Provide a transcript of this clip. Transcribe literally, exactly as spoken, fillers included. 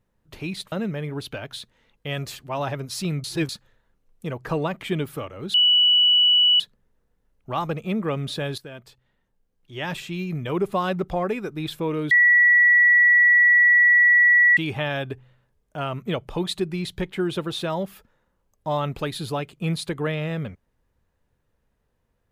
taste fun in many respects. And while I haven't seen his, you know, collection of photos, Robin Ingram says that, yeah, she notified the party that these photos, she had, um, you know, posted these pictures of herself on places like Instagram and